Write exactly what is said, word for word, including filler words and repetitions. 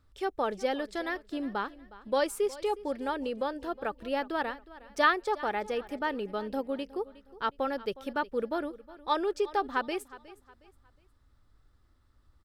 ମୁଖ୍ୟ ପର୍ଯ୍ୟାଲୋଚନା କିମ୍ବା ବୈଶିଷ୍ଟ୍ୟପୂର୍ଣ୍ଣ ନିବନ୍ଧ ପ୍ରକ୍ରିୟା ଦ୍ୱାରା ଯାଞ୍ଚ କରାଯାଇଥିବା ନିବନ୍ଧଗୁଡ଼ିକୁ ଆପଣ ଦେଖିବା ପୂର୍ବରୁ ଅନୁଚିତ ଭାବେ